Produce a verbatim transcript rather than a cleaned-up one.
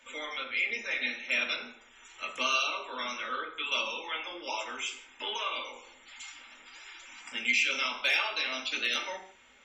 form of anything in heaven, above, or on the earth below, or in the waters below. And you shall not bow down to them or